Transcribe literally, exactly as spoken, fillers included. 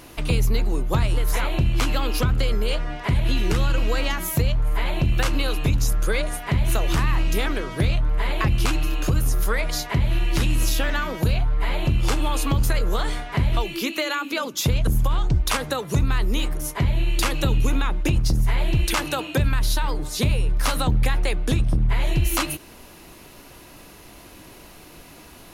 Ass nigga with white. He gon' drop that neck. He love the way I sit. Fake nails, bitches pressed. So high, damn the red. I keep this pussy fresh. He's shirt on wet. Who won't smoke? Say what? Oh, get that off your chest. The fuck? Turned up with my niggas. Turned up with my bitches. Turned up in my shows. Yeah, cause I got that blicky. Six